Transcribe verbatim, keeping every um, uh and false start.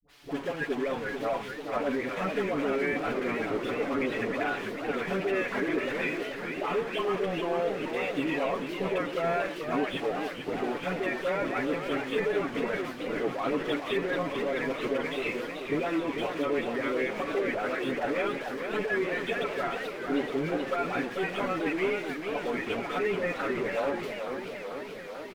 고점에서 올라오면서 아까 지금 상승력을 만들어내는 것으로 확인이 됩니다. 그래서 현재 가격은 만 천 원 정도 이제 일 년 신고가 만 오천 원, 그리고 현재가 만 육천 칠백 원 기간, 그리고 만 오천 칠백 원 기간에서 그것이 그날로 저가로 전략을 확보해 나가신다면 현재의 최저가 그리고 종목가 만 칠천 원 대비 거의 좀 할인된 가격에서